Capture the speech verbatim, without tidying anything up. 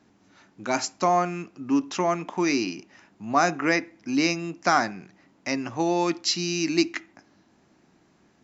Gaston Dutronquoy Margaret Leng Tan and Ho Chee Lick